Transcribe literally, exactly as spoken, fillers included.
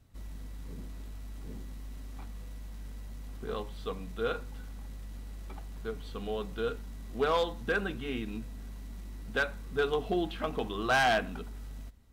We have some dirt. We have some more dirt. Well, then again, that there's a whole chunk of land